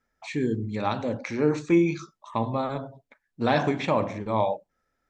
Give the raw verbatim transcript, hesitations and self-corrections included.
去米兰的直飞航班，来回票只要